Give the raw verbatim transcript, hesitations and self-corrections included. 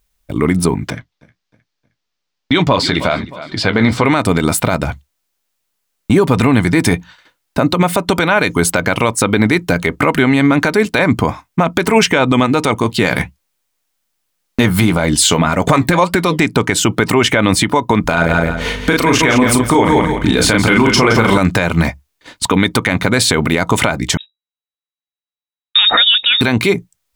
all'orizzonte. Di un po', Selifan. Ti sei ben informato della strada? Io, padrone, vedete, tanto m'ha fatto penare questa carrozza benedetta che proprio mi è mancato il tempo, ma Petrushka ha domandato al cocchiere. Evviva il somaro! Quante volte t'ho detto che su Petrushka non si può contare. Petrushka è uno zuccone, piglia sempre lucciole per lanterne. Scommetto che anche adesso è ubriaco fradicio. Granché.